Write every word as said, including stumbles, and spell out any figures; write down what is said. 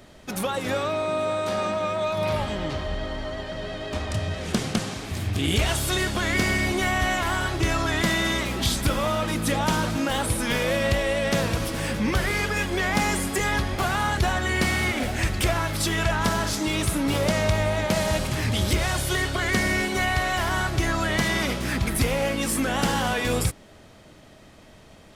Вдвоем. Если бы не ангелы, что летят на свет, мы бы вместе падали, как вчерашний снег. Если бы не ангелы, где не знаю.